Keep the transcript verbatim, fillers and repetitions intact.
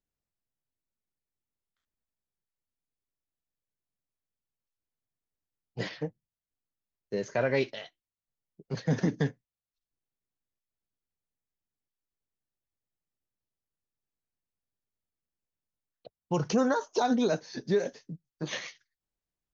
Se descarga y... eh. ¿Por qué unas chanclas? Yo-